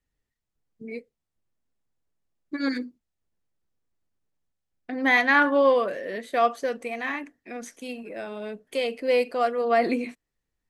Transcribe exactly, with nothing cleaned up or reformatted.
हम्म। मैं ना वो शॉप्स होती है ना उसकी, केक वेक और वो वाली।